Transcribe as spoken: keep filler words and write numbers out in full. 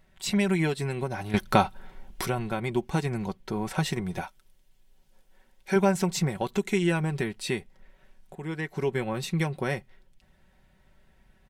치매로 이어지는 건 아닐까 불안감이 높아지는 것도 사실입니다. 혈관성 치매 어떻게 이해하면 될지 고려대 구로병원 신경과의